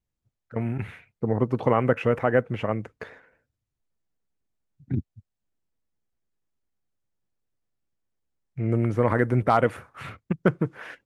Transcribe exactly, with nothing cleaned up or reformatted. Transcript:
كم انت المفروض تدخل عندك شوية حاجات مش عندك. من زمان الحاجات دي انت عارفها.